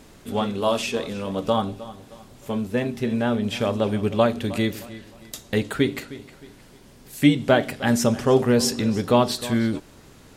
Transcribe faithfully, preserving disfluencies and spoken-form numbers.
one last share in Ramadan. From then till now, inshallah, we would like to give a quick feedback and some progress in regards to